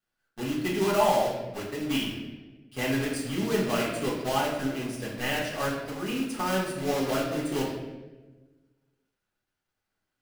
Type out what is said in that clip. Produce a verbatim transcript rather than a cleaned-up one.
Well, you can do it all with Indeed. Candidates you invite to apply through Instant Match are three times more likely to apply.